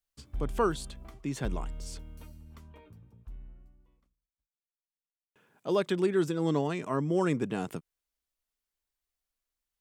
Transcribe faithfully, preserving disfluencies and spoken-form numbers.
But first, these headlines. Elected leaders in Illinois are mourning the death of